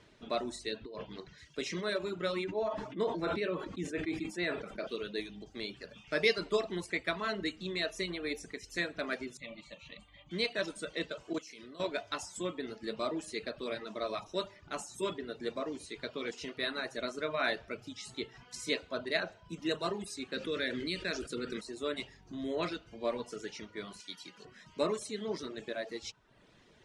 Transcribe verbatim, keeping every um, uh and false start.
Боруссия Дортмунд. Почему я выбрал его? Ну, во-первых, из-за коэффициентов, которые дают букмекеры. Победа дортмундской команды ими оценивается коэффициентом один целых семьдесят шесть сотых. Мне кажется, это очень много, особенно для Боруссии, которая набрала ход, особенно для Боруссии, которая в чемпионате разрывает практически всех подряд, и для Боруссии, которая, мне кажется, в этом сезоне может побороться за чемпионский титул. Боруссии нужно набирать очки.